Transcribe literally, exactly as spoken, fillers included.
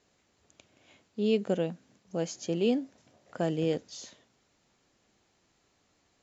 игры властелин колец